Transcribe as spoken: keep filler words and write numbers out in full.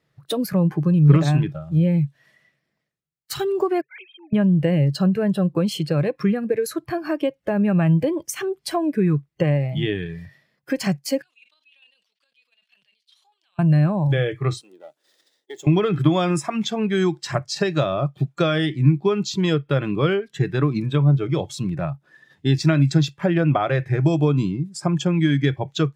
걱정스러운 부분입니다. 그렇습니다. 예. 천구백팔십 년대 전두환 정권 시절에 불량배를 소탕하겠다며 만든 삼청교육대. 예. 그 자체가 위법이라는 국가기관의 판단이 처음 나왔나요? 네, 그렇습니다. 정부는 그동안 삼청교육 자체가 국가의 인권 침해였다는 걸 제대로 인정한 적이 없습니다. 예, 지난 이천십팔 년 말에 대법원이 삼청교육의 법적